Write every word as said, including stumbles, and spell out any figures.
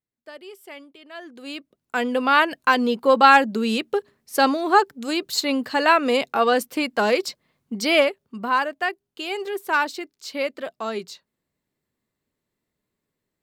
उत्तरी सेन्टिनल द्वीप अंडमान आ निकोबार द्वीप समूहक द्वीप शृंखलामे अवस्थित अछि जे भारतक केन्द्र शासित क्षेत्र अछि।